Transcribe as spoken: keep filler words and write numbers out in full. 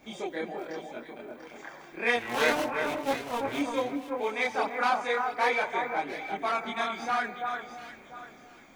hizo que muchos hizo con esa frase, cáigate. Y para finalizar,